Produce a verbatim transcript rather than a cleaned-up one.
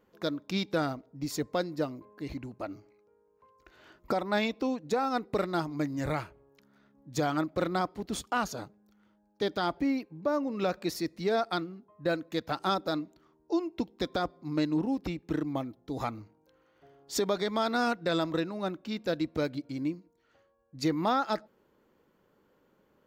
kita di sepanjang kehidupan. Karena itu jangan pernah menyerah, jangan pernah putus asa, tetapi bangunlah kesetiaan dan ketaatan untuk tetap menuruti firman Tuhan. Sebagaimana dalam renungan kita di pagi ini, jemaat